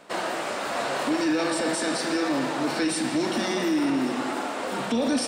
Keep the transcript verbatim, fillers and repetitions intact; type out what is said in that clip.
um milhão e setecentos mil no, no Facebook e todo esse